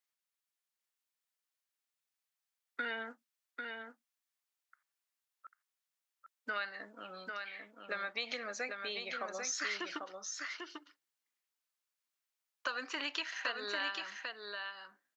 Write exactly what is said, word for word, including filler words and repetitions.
إمم، إمم. وأنا يعني وأنا لمّا بييجي المزاج لمّا بييجي خلاص. بييجي خلاص. طَب أنتِ ليكِ في ال أنتِ ليكِ في ال